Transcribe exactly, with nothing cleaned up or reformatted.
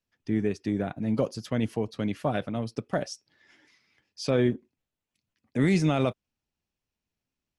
do this, do that. And then got to twenty-four, twenty-five and I was depressed. So the reason I love